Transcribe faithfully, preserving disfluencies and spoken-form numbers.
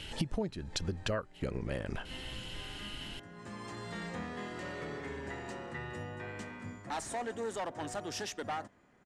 He pointed to the dark young man. از سال دو هزار و پانصد و شش به بعد